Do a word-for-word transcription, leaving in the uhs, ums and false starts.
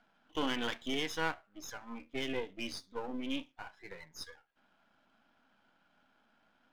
nella chiesa di San Michele Vis Domini a Firenze.